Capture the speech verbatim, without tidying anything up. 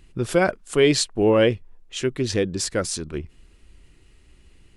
The fat-faced boy shook his head disgustedly.